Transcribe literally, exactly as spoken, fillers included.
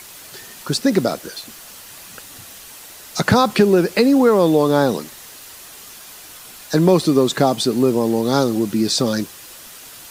Because think about this. A cop can live anywhere on Long Island, and most of those cops that live on Long Island would be assigned